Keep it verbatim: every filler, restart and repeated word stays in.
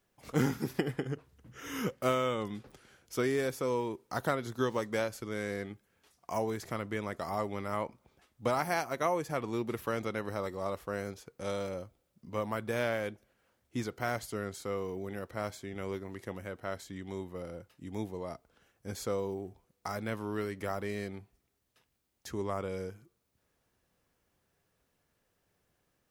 um, so yeah, so I kind of just grew up like that. So then always kind of being like an odd one out. But I had, like, I always had a little bit of friends. I never had, like, a lot of friends. Uh, but my dad, he's a pastor. And so when you're a pastor, you know, looking to become a head pastor, you move, uh, you move a lot. And so I never really got in to a lot of